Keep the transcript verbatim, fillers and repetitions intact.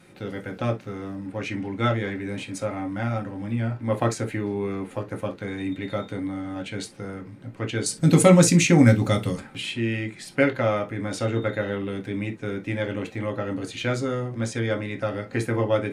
repetat, am fost și în Bulgaria, evident și în țara mea, în România. Mă fac să fiu foarte, foarte implicat în acest proces. Într-un fel mă simt și eu un educator și sper ca prin mesajul pe care îl trimit tinerilor și tinerilor care îmbrățișează meseria militară, că este vorba de